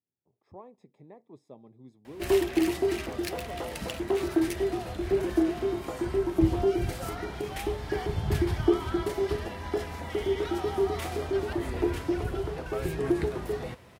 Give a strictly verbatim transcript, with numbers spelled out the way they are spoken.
trying to connect with someone who's willing to